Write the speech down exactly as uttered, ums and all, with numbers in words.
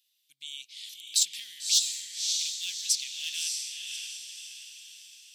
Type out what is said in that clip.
would be superior. So, you know, why risk it? Why not